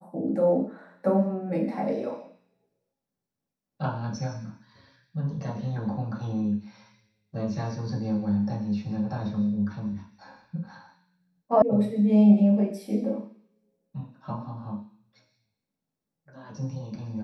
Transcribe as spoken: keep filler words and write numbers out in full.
湖都都没太有。啊，这样啊，那你改天有空可以来加州这边玩，带你去那个大熊湖看看。哦，有时间一定会去的。嗯，好好好，那今天也跟你聊。